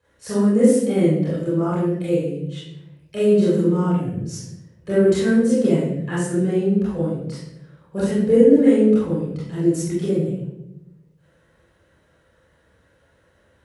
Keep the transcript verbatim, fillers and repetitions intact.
So in this end of the modern age, age of the moderns, there returns again as the main point what had been the main point at its beginning.